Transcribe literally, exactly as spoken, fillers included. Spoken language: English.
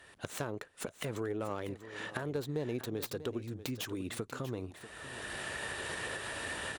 A thank for every line, and as many to Mister W. Didgweed for coming.